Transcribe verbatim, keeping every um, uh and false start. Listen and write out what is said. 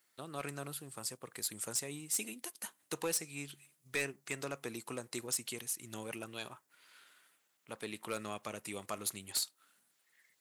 No, no arruinaron su infancia porque su infancia ahí sigue intacta. Tú puedes seguir ver, viendo la película antigua si quieres y no ver la nueva. La película nueva para ti van para los niños.